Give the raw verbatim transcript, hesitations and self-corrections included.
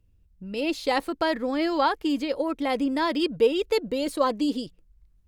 में शैफ्फ पर रोहें होआ की जे होटलै दी न्हारी बेही ते बेसोआदी ही।